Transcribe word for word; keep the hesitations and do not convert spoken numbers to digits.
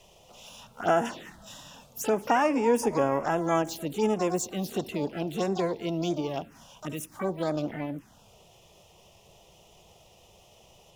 Uh, so five years ago, I launched the Geena Davis Institute on Gender in Media and its programming arm.